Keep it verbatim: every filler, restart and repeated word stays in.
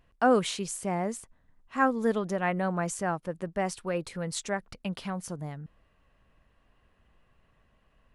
"Oh," she says, "how little did I know myself of the best way to instruct and counsel them."